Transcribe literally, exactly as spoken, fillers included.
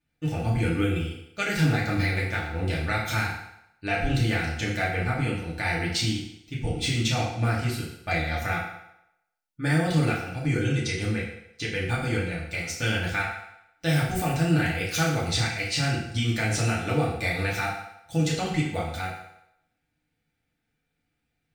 ของภาพยนตร์เรื่องนี้ก็ได้ทำลายกำแพงดังกล่าวลงอย่างราบคาบและพุ่งทะยานจนกลายเป็นภาพยนตร์ของกายริชชี่ที่ผมชื่นชอบมากที่สุดไปแล้วครับแม้ว่าโทนหลักของภาพยนตร์เรื่อง The Gentleman จะเป็นภาพยนตร์แนวแก๊งสเตอร์นะครับแต่หากผู้ฟังท่านไหนคาดหวังฉากแอคชั่นยิงกันสนั่นระหว่างแก๊งนะครับคงจะต้องผิดหวังครับ